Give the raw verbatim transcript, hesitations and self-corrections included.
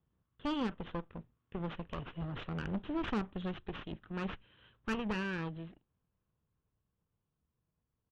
Quem é a pessoa que você quer se relacionar? Não precisa ser uma pessoa específica, mas qualidades,